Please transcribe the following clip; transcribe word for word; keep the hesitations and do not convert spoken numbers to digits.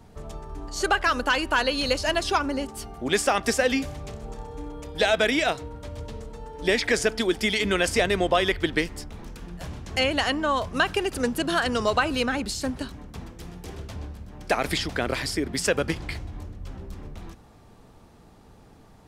شبك عم تعيط علي؟ ليش أنا شو عملت؟ ولسه عم تسألي؟ لا بريئة. ليش كذبتي وقلتي لي إنه نسيانة موبايلك بالبيت؟ إيه لأنه ما كنت منتبهة إنه موبايلي معي بالشنطة. بتعرفي شو كان رح يصير بسببك؟